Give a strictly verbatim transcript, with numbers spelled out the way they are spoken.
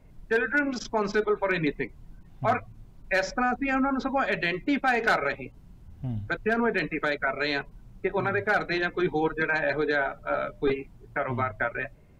children responsible for anything. और इस तरह से ਉਹਨਾਂ ਨੂੰ ਸਗੋਂ ਆਇਡੈਂਟੀਫਾਈ ਕਰ ਰਹੇ ਬੱਚਿਆਂ ਨੂੰ ਆਇਡੈਂਟੀਫਾਈ ਕਰ ਰਹੇ ਆ ਕਿ ਉਹਨਾਂ ਦੇ ਘਰ ਦੇ ਜਾਂ ਕੋਈ ਹੋਰ ਜਿਹੜਾ ਇਹੋ ਜਿਹਾ ਕੋਈ ਕਾਰੋਬਾਰ ਕਰ ਰਿਹਾ